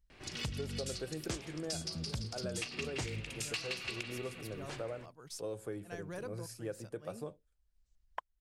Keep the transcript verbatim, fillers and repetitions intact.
Entonces, cuando empecé a introducirme a, a la lectura y, de, y empecé a escribir libros que me gustaban, todo fue diferente. No sé si a ti te pasó.